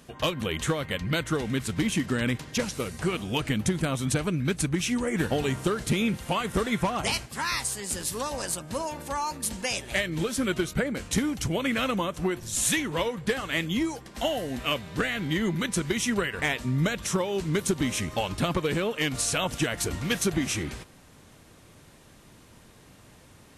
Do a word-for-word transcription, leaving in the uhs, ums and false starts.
Ugly truck at Metro Mitsubishi, Granny. Just a good-looking two thousand seven Mitsubishi Raider. Only thirteen thousand five hundred thirty-five dollars. That price is as low as a bullfrog's belly. And listen to this payment, two hundred twenty-nine dollars a month with zero down. And you own a brand-new Mitsubishi Raider at Metro Mitsubishi on top of the hill in South Jackson. Mitsubishi.